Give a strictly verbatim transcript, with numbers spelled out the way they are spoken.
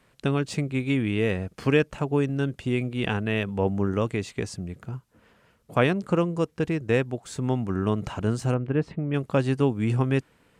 등을 챙기기 위해 불에 타고 있는 비행기 안에 머물러 계시겠습니까? 과연 그런 것들이 내 목숨은 물론 다른 사람들의 생명까지도 위험에